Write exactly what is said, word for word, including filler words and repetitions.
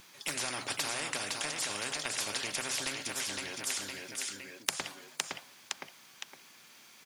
In seiner Partei galt Petzold als Vertreter des linken Flügels.